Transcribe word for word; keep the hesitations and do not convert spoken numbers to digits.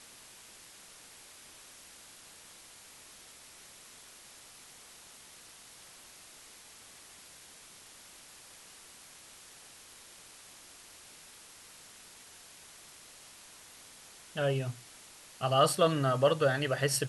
ايوه، انا اصلا برضو يعني بحس